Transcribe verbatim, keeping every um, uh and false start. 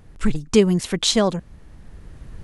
Pretty doings for children.